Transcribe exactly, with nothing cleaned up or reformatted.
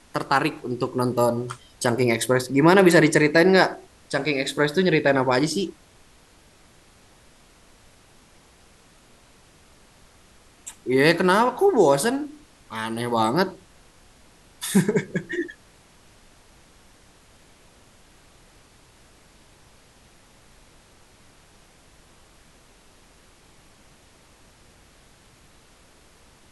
tertarik untuk nonton Chungking Express. Gimana, bisa diceritain nggak Chungking Express tuh nyeritain apa aja sih? Iya, kenapa kok bosen? Aneh banget.